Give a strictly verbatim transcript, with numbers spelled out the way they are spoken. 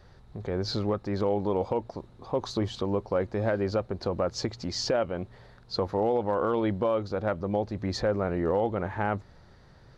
Okay, this is what these old little hook, hooks used to look like. They had these up until about sixty-seven. So for all of our early bugs that have the multi-piece headliner, you're all going to have